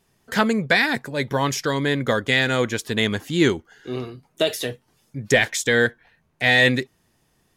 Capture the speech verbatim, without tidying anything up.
coming back, like Braun Strowman, Gargano, just to name a few. Mm. Dexter. Dexter. And